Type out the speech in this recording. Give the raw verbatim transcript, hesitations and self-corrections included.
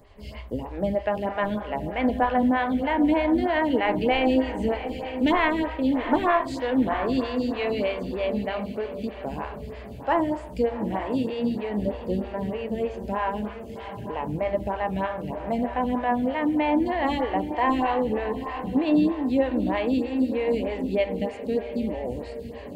L'amène par la main, l'amène par la main, l'amène à la glaise. Marie marche, Maïe, énième d'un petit pas, parce que Maïe ne te marie pas. L'amène par la main, l'amène par la main, l'amène à la table. Mille Maïe, énième d'un petit mousse.